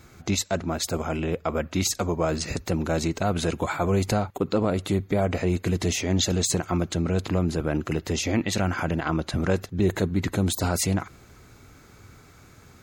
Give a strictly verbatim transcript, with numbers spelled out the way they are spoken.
አዲስ አድማስ ተባለ አባዲስ አበባ ዝሕተም ጋዜጣ በዘርጎ ሓበሬታ ቁጠባ ኢትዮጵያ ድሕሪ ሁለት ሺህ ወሰለስተ ዓመተ ምህረት ሎም ዘበን ሁለት ሺህ ወዕስራን ሓደ ዓመተ ምህረት በከቢድ ከም ዝተሃሰን